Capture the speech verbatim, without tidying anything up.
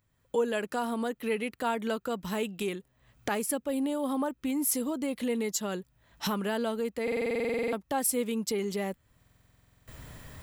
ओ लड़का हमर credit card लऽ कऽ भागि गेल। ताहिसँ पहिने ओ हमर पिन सेहो देखि लेने छल। हमरा लगैत अछि जे सबटा सेविंग चलि जायत।